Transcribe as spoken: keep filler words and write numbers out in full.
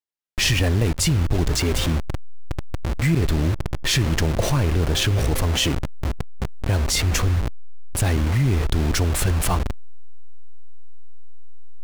是人类进步的阶梯。阅读是一种快乐的生活方式，让青春在阅读中芬芳。